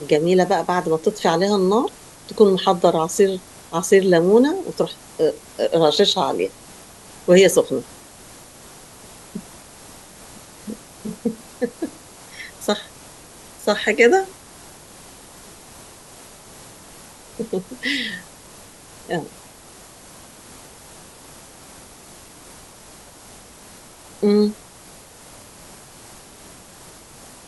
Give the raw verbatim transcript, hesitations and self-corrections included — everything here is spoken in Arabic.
جميلة بقى بعد ما تطفي عليها النار، تكون محضّر عصير عصير ليمونة وتروح آآ آآ رشِّشها عليها وهي سخنة. صح، صح كده؟ آه. إمم.